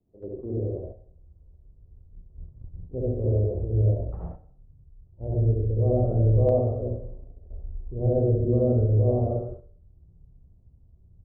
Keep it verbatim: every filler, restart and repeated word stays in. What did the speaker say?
نشر فيها هذه الصباح المباركة في هذا الديوان المبارك